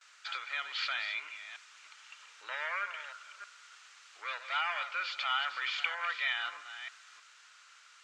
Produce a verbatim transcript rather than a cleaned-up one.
of him saying, Lord, wilt thou at this time restore again